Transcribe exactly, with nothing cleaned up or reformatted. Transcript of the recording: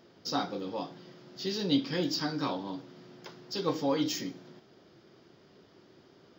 sub 的话，其实你可以参考哈、哦、这个 for each。